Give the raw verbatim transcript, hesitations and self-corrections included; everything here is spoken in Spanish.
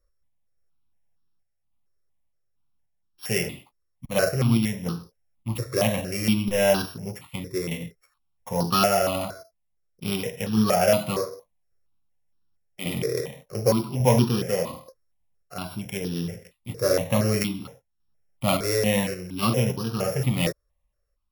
Sí, Brasil es muy lindo. Muchas playas lindas, mucha gente copada, y es muy barato, eh, un, po- un poquito de todo. Así que está, está muy lindo. También, no sé, después lo haces y me